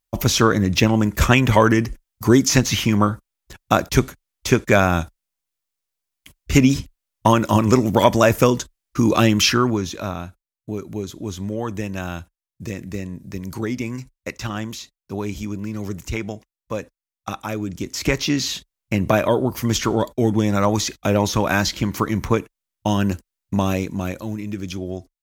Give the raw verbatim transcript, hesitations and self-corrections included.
officer and a gentleman, kind-hearted, great sense of humor, uh, took took uh, pity on on little Rob Liefeld, who I am sure was uh, was was more than uh, than than than grating at times, the way he would lean over the table. But uh, I would get sketches and buy artwork from Mister Ordway, and I'd always I'd also ask him for input on my my own individual